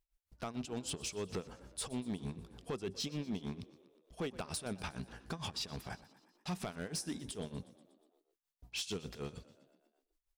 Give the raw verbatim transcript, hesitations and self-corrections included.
当中所说的聪明或者精明、会打算盘，刚好相反，它反而是一种舍得，